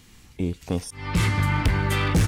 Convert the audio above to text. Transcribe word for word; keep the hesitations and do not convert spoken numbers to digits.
E tem